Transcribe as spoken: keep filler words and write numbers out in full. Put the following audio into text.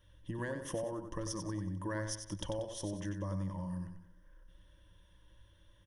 He ran forward presently and grasped the tall soldier by the arm.